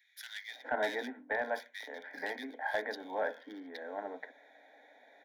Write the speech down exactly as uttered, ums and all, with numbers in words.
أنا جالي في بالك في بالي حاجة دلوقتي وأنا بكلمك.